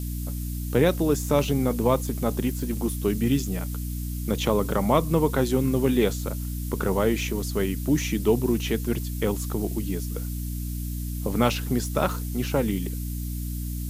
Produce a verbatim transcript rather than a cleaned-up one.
Пряталась сажень на двадцать на тридцать в густой березняк. Начало громадного казенного леса, покрывающего своей пущей добрую четверть Элского уезда. В наших местах не шалили.